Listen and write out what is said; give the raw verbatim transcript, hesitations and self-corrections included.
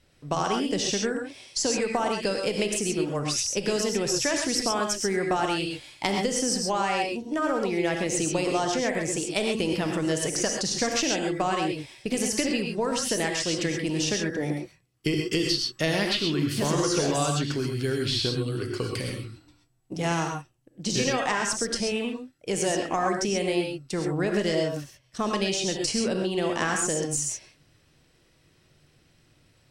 body, the sugar. So your body go, it makes it even worse. It goes into a stress response for your body. And this is why not only you're not going to see weight loss, you're not going to see anything come from this except destruction on your body, because it's going to be worse than actually drinking the sugar drink. It, it's actually pharmacologically very similar to cocaine. Yeah. Did you know aspartame is an R D N A derivative combination of two amino acids